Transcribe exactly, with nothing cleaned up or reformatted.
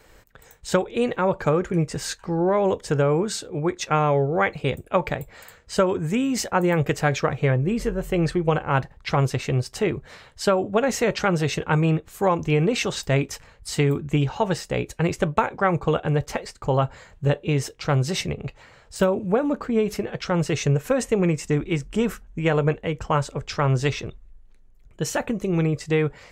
So in our code, we need to scroll up to those which are right here. Okay, so these are the anchor tags right here, and these are the things we want to add transitions to. So when I say a transition, I mean from the initial state to the hover state, and it's the background color and the text color that is transitioning. So when we're creating a transition, the first thing we need to do is give the element a class of transition. The second thing we need to do